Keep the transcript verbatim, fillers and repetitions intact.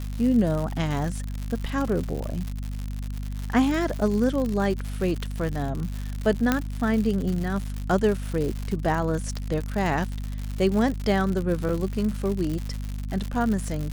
you know as the Powder Boy. I had a little light freight for them, but not finding enough other freight to ballast their craft, they went down the river looking for wheat and promising